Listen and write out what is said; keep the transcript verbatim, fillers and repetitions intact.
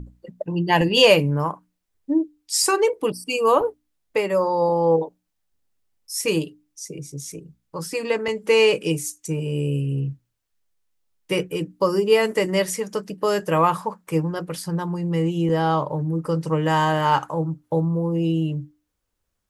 terminar bien, ¿no? Mm, Son impulsivos, pero sí, sí, sí, sí. Posiblemente este, te- eh, podrían tener cierto tipo de trabajos que una persona muy medida o muy controlada o, o muy